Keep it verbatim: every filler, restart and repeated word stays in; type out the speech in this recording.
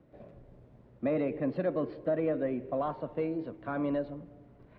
made a considerable study of the philosophies of communism,